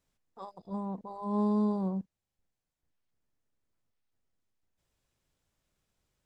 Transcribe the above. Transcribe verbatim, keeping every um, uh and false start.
어, 어, 어.